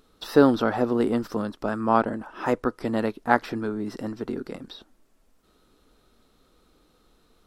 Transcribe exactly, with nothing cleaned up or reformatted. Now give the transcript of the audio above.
His films are heavily influenced by modern, hyperkinetic action movies and video games.